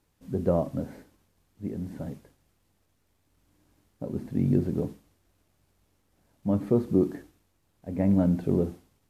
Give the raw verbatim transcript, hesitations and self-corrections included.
the darkness, the insight. That was three years ago. My first book, a gangland thriller,